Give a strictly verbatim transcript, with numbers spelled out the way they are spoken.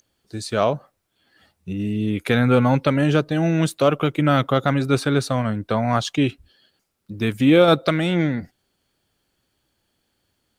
potencial. E querendo ou não, também já tem um histórico aqui na, com a camisa da seleção, né? Então acho que devia também